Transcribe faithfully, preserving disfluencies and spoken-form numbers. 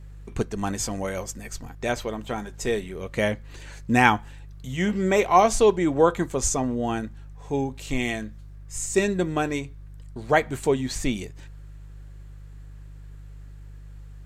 put the money somewhere else next month. That's what I'm trying to tell you, okay? Now, you may also be working for someone who can send the money right before you see it.